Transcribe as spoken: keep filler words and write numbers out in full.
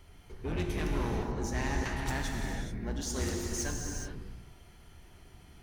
Unicameral Azad and Kashmir Legislative Assembly.